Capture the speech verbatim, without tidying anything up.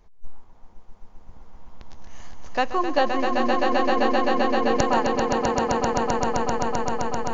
В каком году